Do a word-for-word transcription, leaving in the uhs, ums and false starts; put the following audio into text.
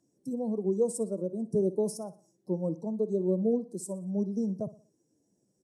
Sentimos orgullosos de repente de cosas como el cóndor y el huemul, que son muy lindas,